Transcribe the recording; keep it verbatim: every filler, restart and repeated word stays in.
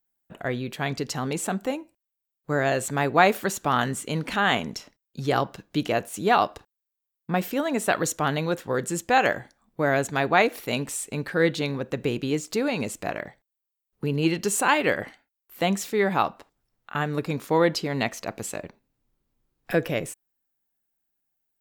Are you trying to tell me something? Whereas my wife responds in kind. Yelp begets yelp. My feeling is that responding with words is better, whereas my wife thinks encouraging what the baby is doing is better. We need a decider. Thanks for your help. I'm looking forward to your next episode. Okay.